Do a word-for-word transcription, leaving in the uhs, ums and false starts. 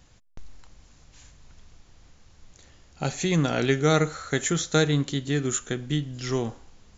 афина олигарх хочу старенький дедушка бить джо